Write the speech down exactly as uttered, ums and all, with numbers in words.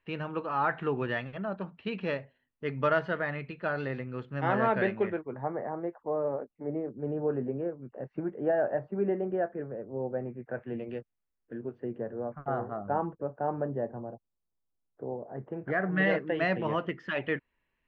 तीन हम लोग आठ लोग हो जाएंगे ना, तो ठीक है। एक बड़ा सा वैनिटी कार ले लेंगे, उसमें हाँ मजा हाँ बिल्कुल करेंगे। बिल्कुल, हम हम एक मिनी मिनी वो ले लेंगे, एसयूवी या एसयूवी ले लेंगे, या फिर वो वैनिटी ट्रक ले लेंगे। बिल्कुल सही कह रहे हो आप, हाँ तो हाँ हाँ। काम काम बन जाएगा हमारा। तो आई थिंक यार मुझे मैं लगता है ये मैं सही है। बहुत एक्साइटेड